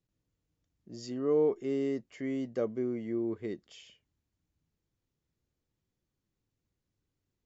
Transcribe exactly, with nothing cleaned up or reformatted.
zero A three W U H